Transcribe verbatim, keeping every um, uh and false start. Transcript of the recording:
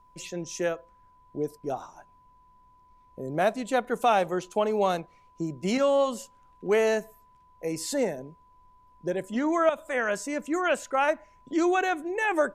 relationship with God. And in Matthew chapter five, verse twenty-one, he deals with a sin that if you were a Pharisee, if you were a scribe, you would have never